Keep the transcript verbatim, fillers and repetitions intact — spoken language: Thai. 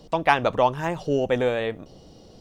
ต้องการแบบร้องไห้โฮไปเลย